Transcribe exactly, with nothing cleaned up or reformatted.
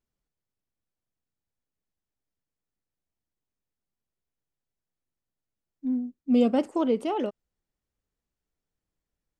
Mmh. Mais il y a pas de cours l'été alors?